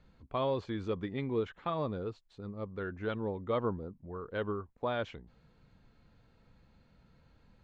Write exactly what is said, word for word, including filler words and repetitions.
The policies of the English colonists and of their general government were ever clashing.